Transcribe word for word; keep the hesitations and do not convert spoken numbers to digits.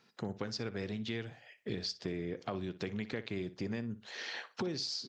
como pueden ser Behringer, este, Audio-Técnica, que tienen, pues,